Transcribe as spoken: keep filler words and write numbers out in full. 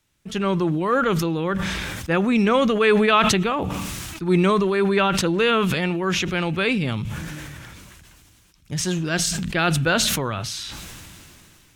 to know the word of the Lord, that we know the way we ought to go, that we know the way we ought to live and worship and obey him. This is, that's God's best for us.